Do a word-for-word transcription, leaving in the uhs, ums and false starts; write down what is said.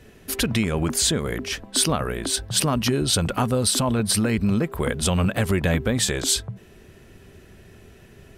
To deal with sewage, slurries, sludges and other solids-laden liquids on an everyday basis.